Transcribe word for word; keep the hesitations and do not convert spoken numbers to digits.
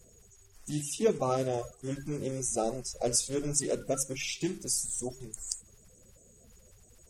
Die Vierbeiner wühlten im Sand, als würden sie etwas Bestimmtes suchen.